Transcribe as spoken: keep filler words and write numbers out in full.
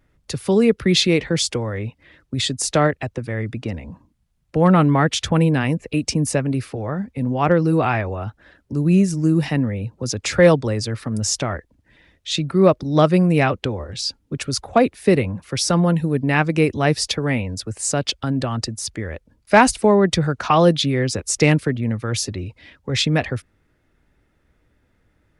To fully appreciate her story, we should start at the very beginning. Born on March twenty-ninth, eighteen seventy-four, in Waterloo, Iowa, Louise Lou Henry was a trailblazer from the start. She grew up loving the outdoors, which was quite fitting for someone who would navigate life's terrains with such undaunted spirit. Fast forward to her college years at Stanford University, where she met her